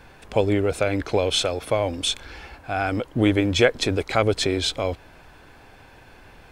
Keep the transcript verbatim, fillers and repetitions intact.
polyurethane closed cell foams. Um, we've injected the cavities of